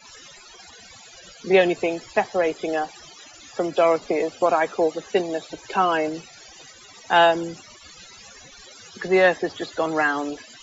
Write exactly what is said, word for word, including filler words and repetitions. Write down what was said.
The only thing separating us from Dorothy is what I call the thinness of time, um, because the Earth has just gone round